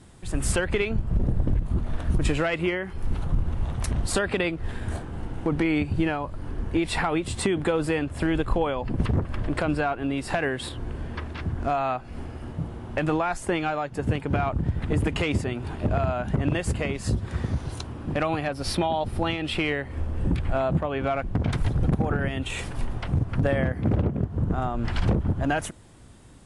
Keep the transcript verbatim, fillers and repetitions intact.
And circuiting, which is right here. Circuiting would be, you know, each how each tube goes in through the coil and comes out in these headers. Uh, and the last thing I like to think about is the casing. Uh, in this case, it only has a small flange here, uh, probably about a, a quarter inch there, um, and that's